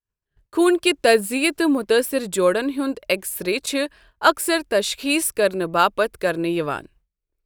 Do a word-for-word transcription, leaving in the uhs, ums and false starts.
خوٗنٕکہِ تجزیہ تہٕ مُتٲثِر جوڑَن ہُنٛد ایکس رے چھِ اکثر تشخیص کرنہٕ باپتھ کرنہٕ یِوان۔